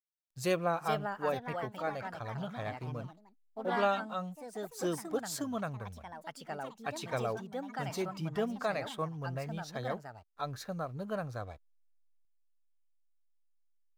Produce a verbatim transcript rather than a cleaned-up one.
जेब्ला आं वाइ-फाइखौ कानेक्ट खालामनो हायाखैमोन, अब्ला आं जोबोद सोमोनांदोंमोन। आथिखालाव मोनसे दिदोम कानेक्सन मोन्नायनि सायाव आं सोनारनो गोनां जाबाय।